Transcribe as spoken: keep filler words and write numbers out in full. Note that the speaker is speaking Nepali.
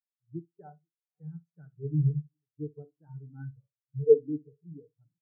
गीतका काँचका गोली हुन् जो बच्चाहरूमा मेरो लोकप्रिय छन्।